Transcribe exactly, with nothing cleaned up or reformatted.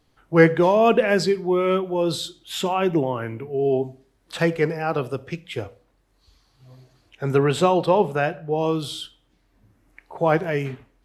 where God, as it were, was sidelined or taken out of the picture. And the result of that was quite a